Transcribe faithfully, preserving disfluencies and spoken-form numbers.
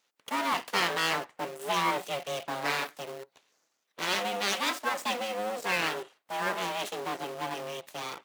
Then I come out with very few people after me. And I mean, I guess once they read rules on, the organization doesn't really reach out.